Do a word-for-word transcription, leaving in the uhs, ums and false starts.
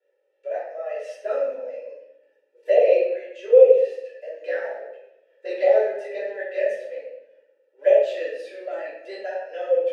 But at my stumbling, they rejoiced and gathered. They gathered together against me, wretches whom I did not know.